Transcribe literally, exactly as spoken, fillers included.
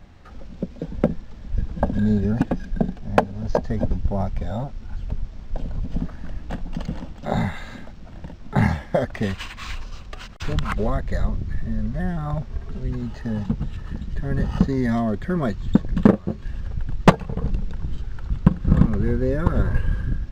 neither. And let's take the block out. Okay, pull the block out, and now we need to turn it and see how our termites are. Oh, there they are.